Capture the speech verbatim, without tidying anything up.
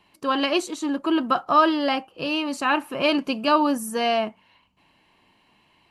ولا ايش ايش اللي كل بقول لك ايه مش عارفه ايه اللي تتجوز.